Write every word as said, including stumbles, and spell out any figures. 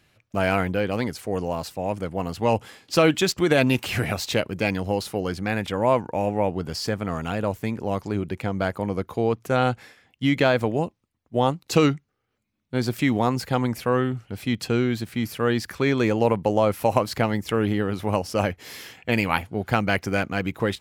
They are indeed. I think it's four of the last five they've won as well. So just with our Nick Kyrgios chat with Daniel Horsfall as manager, I'll, I'll roll with a seven or an eight, I think, likelihood to come back onto the court. Uh, you gave a what? One? Two? There's a few ones coming through, a few twos, a few threes. Clearly a lot of below fives coming through here as well. So anyway, we'll come back to that. Maybe question.